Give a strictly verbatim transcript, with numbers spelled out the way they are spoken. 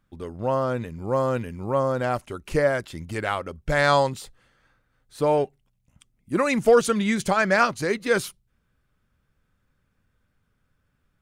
to run and run and run after catch and get out of bounds. So you don't even force them to use timeouts. They just